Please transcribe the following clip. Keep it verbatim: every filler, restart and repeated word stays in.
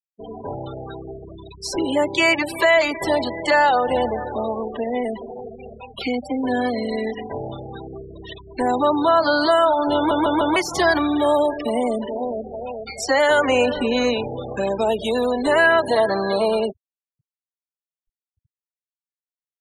See, I gave you faith, turned your doubt into hope, and can't deny it. Now I'm all alone and my memories turn them open. Tell me, where are you now that I need?